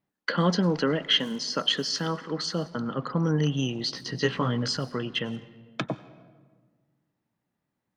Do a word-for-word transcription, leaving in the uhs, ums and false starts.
Cardinal directions such as south or southern are commonly used to define a subregion.